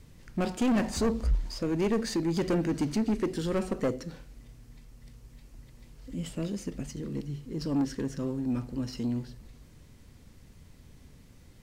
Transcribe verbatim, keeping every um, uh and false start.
Martina Zuc, ça veut dire que celui qui est un petit tu qui fait toujours la tête. Et ça, je ne sais pas si je vous l'ai dit. Et je remercie le travail de ma commission.